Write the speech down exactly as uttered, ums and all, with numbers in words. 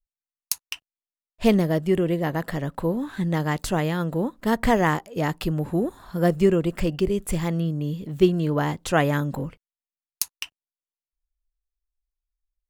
Hena gathiũrũrĩ ga gakarakũ na ga triangle. Ga kara ya kĩmuhu, gathiũrũrĩ kaingĩrĩte hanini thĩinĩ wa triangle.